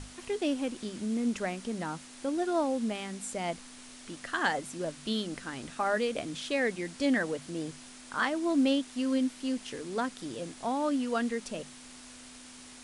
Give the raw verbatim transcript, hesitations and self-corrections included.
After they had eaten and drank enough, the little old man said, "Because you have been kind-hearted and shared your dinner with me, I will make you in future lucky in all you undertake."